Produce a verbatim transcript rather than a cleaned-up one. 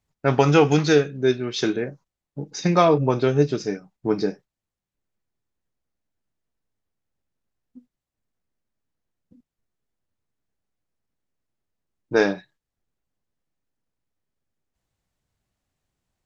먼저 문제 내주실래요? 어, 생각 먼저 해주세요. 문제. 네.